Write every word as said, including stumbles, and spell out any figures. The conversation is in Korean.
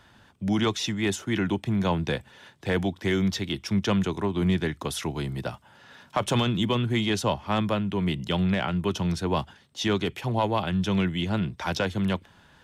무력 시위의 수위를 높인 가운데 대북 대응책이 중점적으로 논의될 것으로 보입니다. 합참은 이번 회의에서 한반도 및 영내 안보 정세와 지역의 평화와 안정을 위한 다자 협력